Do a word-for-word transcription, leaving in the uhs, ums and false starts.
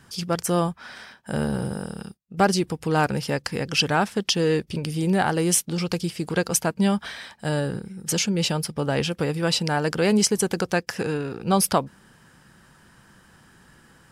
takich bardzo e, bardziej popularnych jak, jak żyrafy czy pingwiny, ale jest dużo takich figurek. Ostatnio, e, w zeszłym miesiącu bodajże, pojawiła się na Allegro. Ja nie śledzę tego tak e, non-stop.